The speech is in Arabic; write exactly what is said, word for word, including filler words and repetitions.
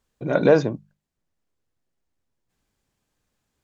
لا لازم.